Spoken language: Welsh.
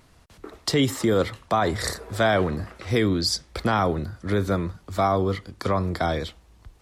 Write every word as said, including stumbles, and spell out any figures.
Teithiwr, baich, fewn, hiws, pnawn, rhythm, fawr, grongaer.